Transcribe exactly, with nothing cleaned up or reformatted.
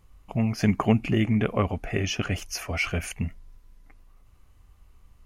sind grundlegende europäische Rechtsvorschriften.